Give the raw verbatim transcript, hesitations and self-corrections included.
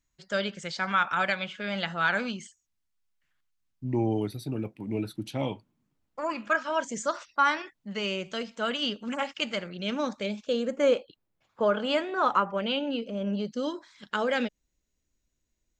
Story que se llama Ahora me llueven las Barbies. No, esa sí no la, pu- no la he escuchado. Uy, por favor, si sos fan de Toy Story, una vez que terminemos, tenés que irte corriendo a poner en, en YouTube Ahora me